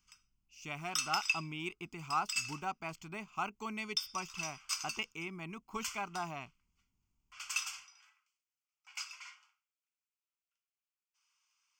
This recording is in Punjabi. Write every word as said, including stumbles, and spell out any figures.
ਸ਼ਹਿਰ ਦਾ ਅਮੀਰ ਇਤਿਹਾਸ ਬੁਡਾਪੇਸਟ ਦੇ ਹਰ ਕੋਨੇ ਵਿੱਚ ਸਪੱਸ਼ਟ ਹੈ, ਅਤੇ ਇਹ ਮੈਨੂੰ ਖੁਸ਼ ਕਰਦਾ ਹੈ।